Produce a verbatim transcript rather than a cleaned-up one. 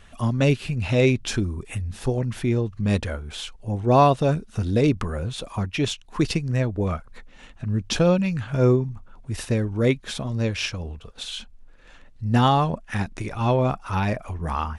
are making hay too in Thornfield Meadows, or rather the labourers are just quitting their work and returning home with their rakes on their shoulders. Now at the hour I arrive.